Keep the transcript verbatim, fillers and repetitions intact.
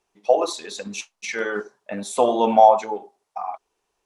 policies ensure and solar module uh,